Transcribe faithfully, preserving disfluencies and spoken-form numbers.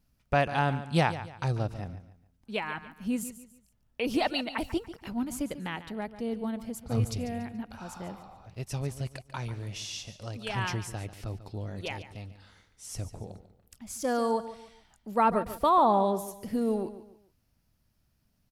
But, um, yeah, I love him. Yeah, he's, he, I mean, I think, I want to say that Matt directed one of his plays oh, here. I'm not positive. Oh, it's always like Irish, like yeah. countryside folklore yeah. type thing. So cool. So Robert Falls, who